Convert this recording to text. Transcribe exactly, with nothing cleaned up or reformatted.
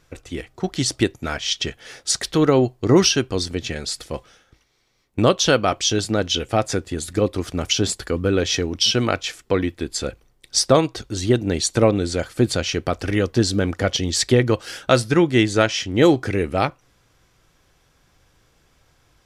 partię Kukiz piętnaście, z którą ruszy po zwycięstwo. No trzeba przyznać, że facet jest gotów na wszystko, byle się utrzymać w polityce. Stąd z jednej strony zachwyca się patriotyzmem Kaczyńskiego, a z drugiej zaś nie ukrywa,